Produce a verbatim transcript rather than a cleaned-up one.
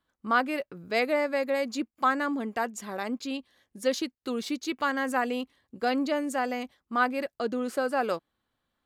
मागीर वेगळे वेगळे जीं पानां म्हणटात झाडांचीं जशीं तुळशीचीं पानां जालीं गंजन जालें मागीर अदुळसा जालो